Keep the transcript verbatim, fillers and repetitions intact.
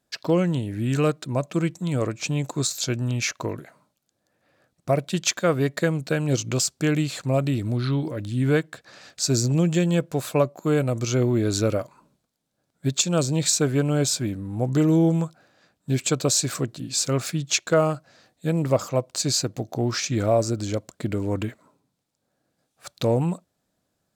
Školní výlet maturitního ročníku střední školy. Partička věkem téměř dospělých mladých mužů a dívek se znuděně poflakuje na břehu jezera. Většina z nich se věnuje svým mobilům, děvčata si fotí selfiečka, jen dva chlapci se pokouší házet žabky do vody. V tom,